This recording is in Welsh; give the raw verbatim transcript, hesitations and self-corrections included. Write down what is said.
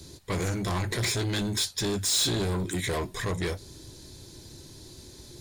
Byddai'n dda gallu mynd dydd Sul i gael profiad.